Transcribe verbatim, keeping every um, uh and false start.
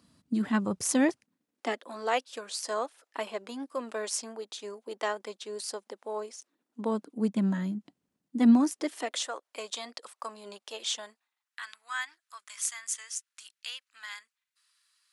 You have observed that, unlike yourself, I have been conversing with you without the use of the voice, but with the mind, the most effectual agent of communication, and one of the senses the ape-man